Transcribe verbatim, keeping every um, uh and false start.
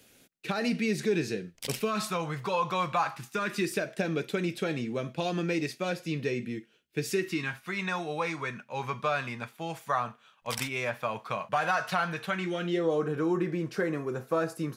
Can he be as good as him? But first though, we've got to go back to thirtieth September twenty twenty when Palmer made his first team debut for City in a three nil away win over Burnley in the fourth round of the A F L Cup. By that time, the twenty-one-year-old had already been training with the first team